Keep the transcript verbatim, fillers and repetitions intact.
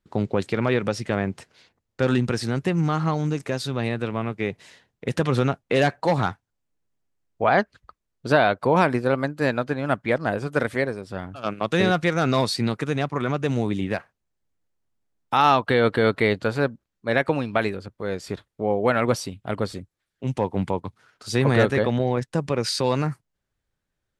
con cualquier mayor básicamente. Pero lo impresionante más aún del caso, imagínate, hermano, que esta persona era coja. ¿What? O sea, coja literalmente no tenía una pierna, ¿a eso te refieres? O sea, No, no tenía eh, una pierna, no, sino que tenía problemas de movilidad. ah, ok, ok, ok. Entonces era como inválido, se puede decir. O bueno, algo así, algo así. Un poco, un poco. Entonces Ok, imagínate ok. cómo esta persona